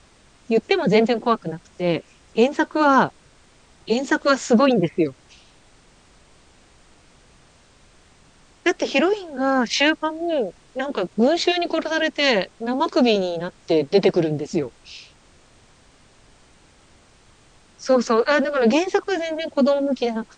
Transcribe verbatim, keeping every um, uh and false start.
言っても全然怖くなくて、原作は、原作はすごいんですよ。だってヒロインが終盤、なんか群衆に殺されて生首になって出てくるんですよ。そうそう。あ、だから原作は全然子供向きじゃなく